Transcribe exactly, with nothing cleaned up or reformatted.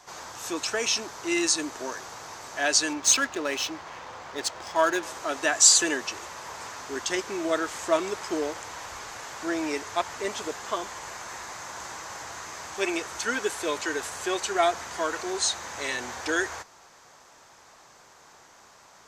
Filtration is important. As in circulation, it's part of, of that synergy. We're taking water from the pool, bringing it up into the pump, putting it through the filter to filter out particles and dirt